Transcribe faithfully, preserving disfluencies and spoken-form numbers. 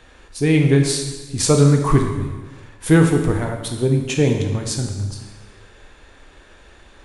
Saying this, he suddenly quitted me, fearful perhaps of any change in my sentiments.